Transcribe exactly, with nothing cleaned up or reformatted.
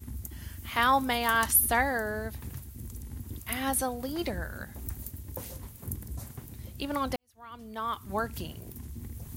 How may I serve as a leader? Even on days where I'm not working.